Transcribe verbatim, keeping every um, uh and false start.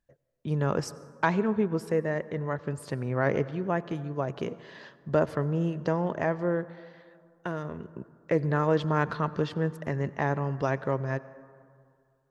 You know, it's I hate when people say that in reference to me, right? If you like it, you like it. But for me, don't ever um, acknowledge my accomplishments and then add on Black Girl Magic